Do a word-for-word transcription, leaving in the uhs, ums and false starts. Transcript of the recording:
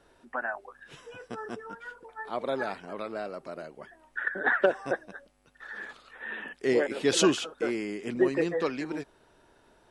Un paraguas. ábrala, ábrala la paraguas. eh, bueno, Jesús, eh, el movimiento libre...